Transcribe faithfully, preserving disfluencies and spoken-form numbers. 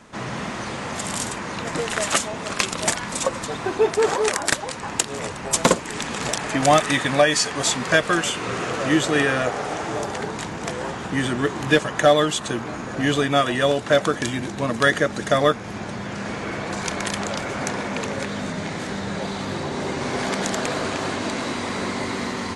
If you want, you can lace it with some peppers. Usually uh, use a different colors, to usually not a yellow pepper because you want to break up the color.